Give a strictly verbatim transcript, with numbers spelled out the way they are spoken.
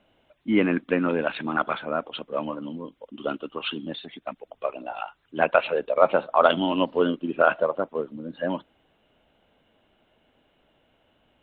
Y en el pleno de la semana pasada, pues aprobamos de nuevo durante otros seis meses que tampoco paguen la, la tasa de terrazas. Ahora mismo no pueden utilizar las terrazas porque, como bien sabemos,